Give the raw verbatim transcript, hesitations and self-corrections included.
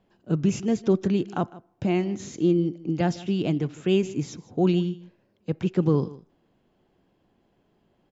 A business totally upends in industry and the phrase is wholly applicable.